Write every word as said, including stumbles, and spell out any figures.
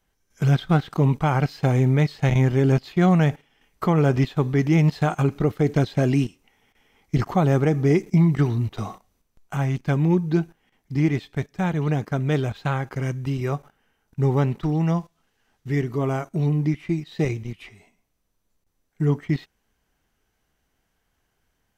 La sua scomparsa è messa in relazione con la disobbedienza al profeta Salih, il quale avrebbe ingiunto ai Thamud di rispettare una cammella sacra a Dio novantuno virgola undici sedici. L'uccisione